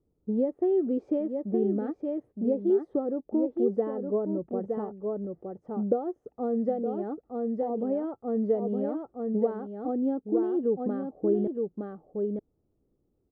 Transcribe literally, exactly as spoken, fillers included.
यसै विशेष दिनमा यही स्वरूपको पूजा गर्नुपर्छ गर्नुपर्छ दश अञ्जनीय अभय अञ्जनीय वा अन्य कुनै रूपमा होइन रूपमा होइन